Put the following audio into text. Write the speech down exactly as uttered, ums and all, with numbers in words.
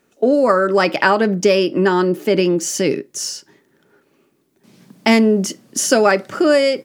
or like out-of-date, non-fitting suits. And so I put